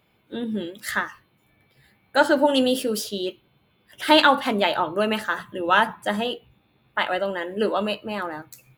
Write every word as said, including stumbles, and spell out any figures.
อือฮึ ค่ะ ก็คือพรุ่งนี้มีคิวชีต ให้เอาแผ่นใหญ่ออกด้วยไหมคะ? หรือว่าจะให้แปะไว้ตรงนั้น หรือว่าไม่ ไม่เอาแล้ว?